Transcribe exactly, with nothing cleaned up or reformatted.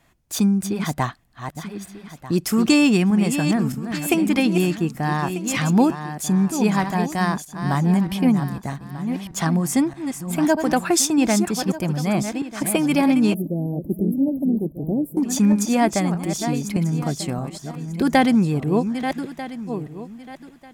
진지하다. 이 두 개의 예문에서는 학생들의 얘기가 잠옷 진지하다가 맞는 표현입니다. 잠옷은 생각보다 훨씬이라는 뜻이기 때문에 학생들이 하는 얘기가 보통 생각하는 것보다 진지하다는 뜻이 되는 거죠. 또 다른 예로